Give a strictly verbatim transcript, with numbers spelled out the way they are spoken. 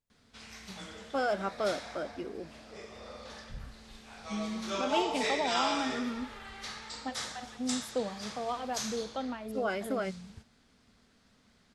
เปิดค่ะเปิดเปิดอยู่มันไม่เห็นเขาบอกว่ามันมันมันสวยเพราะว่าแบบดูต้นไม้สวยสวย